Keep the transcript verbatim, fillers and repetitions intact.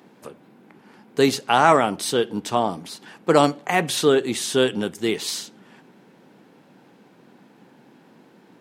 These are uncertain times, but I'm absolutely certain of this.